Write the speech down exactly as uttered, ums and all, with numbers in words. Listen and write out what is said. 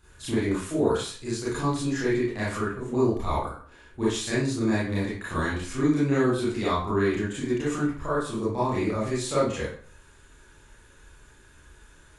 Smithing force is the concentrated effort of willpower, which sends the magnetic current through the nerves of the operator to the different parts of the body of his subject.